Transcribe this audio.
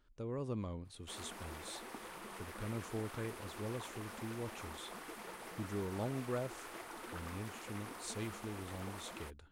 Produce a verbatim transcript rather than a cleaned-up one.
There were other moments of suspense for the pianoforte as well as for the two watchers, who drew a long breath when the instrument safely was on the skid.